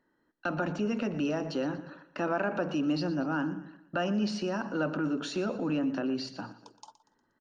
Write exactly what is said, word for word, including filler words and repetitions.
A partir d'aquest viatge, que va repetir més endavant, va iniciar la producció orientalista.